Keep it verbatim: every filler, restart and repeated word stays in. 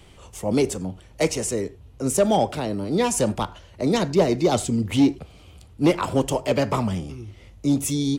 from it no e che say nsema o kan no nya sempa enya de idea asumdwe ne ahoto ebeba man nti